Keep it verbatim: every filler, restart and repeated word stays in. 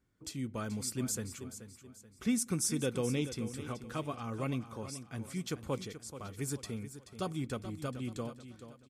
To you by Muslim Central. Please consider donating to help cover our running costs and future projects by visiting w w w dot